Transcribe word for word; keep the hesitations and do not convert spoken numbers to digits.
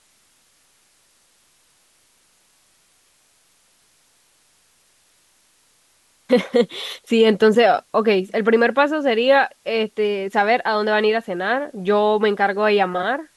Sí, entonces, ok, el primer paso sería este, saber a dónde van a ir a cenar. Yo me encargo de llamar.